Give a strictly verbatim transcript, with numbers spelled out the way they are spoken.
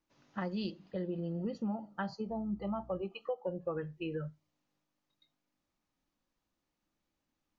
Allí, el bilingüismo ha sido un tema político controvertido.